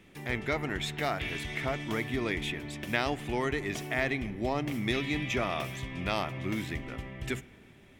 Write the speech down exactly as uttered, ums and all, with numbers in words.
And Governor Scott has cut regulations. Now Florida is adding one million jobs, not losing them.